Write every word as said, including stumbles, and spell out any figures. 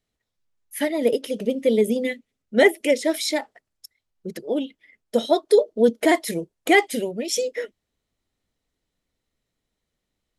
فأنا لقيت لِك بنت اللذينة ماسكة شفشق وتقول تحطه وتكاتره، كاتره ماشي؟